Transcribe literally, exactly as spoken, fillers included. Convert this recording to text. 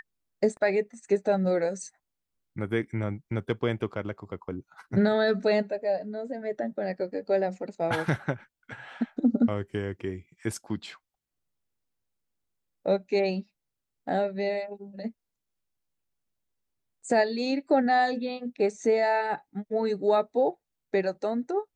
Espaguetis que están duros. No te, no, no te pueden tocar la Coca-Cola. No me pueden tocar, no se metan con la Coca-Cola, por favor. Ok, ok, escucho. Ok, a ver. Salir con alguien que sea muy guapo, pero tonto,